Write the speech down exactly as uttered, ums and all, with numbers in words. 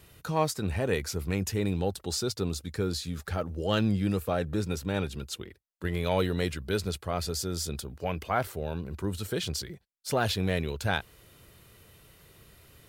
Cost and headaches of maintaining multiple systems because you've got one unified business management suite. Bringing all your major business processes into one platform improves efficiency, slashing manual tasks.